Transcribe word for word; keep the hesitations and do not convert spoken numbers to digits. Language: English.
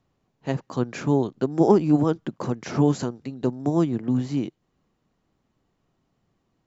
have control. The more you want to control something, the more you lose it.